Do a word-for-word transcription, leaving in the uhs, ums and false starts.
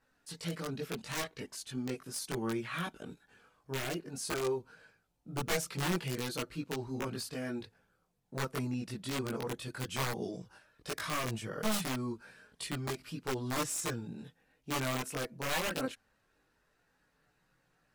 to take on different tactics to make the story happen, right? And so the best communicators are people who understand what they need to do in order to cajole, to conjure, to to make people listen. You know, it's like, well, I gotta